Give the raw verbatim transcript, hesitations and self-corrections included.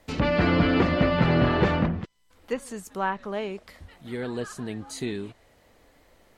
This is Black Lake. You're listening to